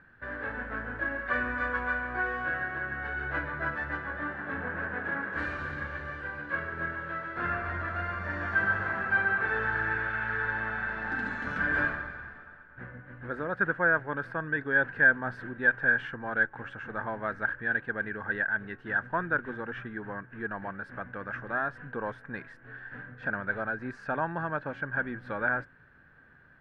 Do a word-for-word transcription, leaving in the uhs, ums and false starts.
وزارت دفاع افغانستان میگوید که مسئولیت شمار کشته شده ها و زخمیانی که به نیروهای امنیتی افغان در گزارش یونامان نسبت داده شده است درست نیست. شنوندگان عزیز سلام، محمد هاشم حبیب زاده است.